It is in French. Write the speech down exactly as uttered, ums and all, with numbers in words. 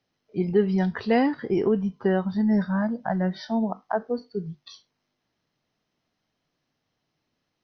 Il devient clerc et auditeur général à la Chambre apostolique.